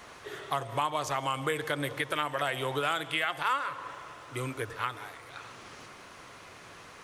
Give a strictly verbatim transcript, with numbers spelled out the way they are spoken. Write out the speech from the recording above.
और बाबा साहब आम्बेडकर ने कितना बड़ा योगदान किया था ये उनके ध्यान आएगा।